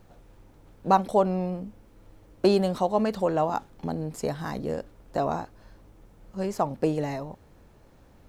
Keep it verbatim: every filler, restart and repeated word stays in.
บางคนปีหนึ่งเขาก็ไม่ทนแล้วอะมันเสียหายเยอะแต่ว่าเฮ้ยสองปีแล้ว